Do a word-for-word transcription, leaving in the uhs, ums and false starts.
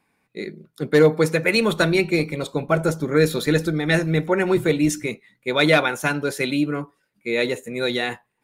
Eh, pero pues te pedimos también que, que nos compartas tus redes sociales. Me, me, me pone muy feliz que, que vaya avanzando ese libro, que hayas tenido ya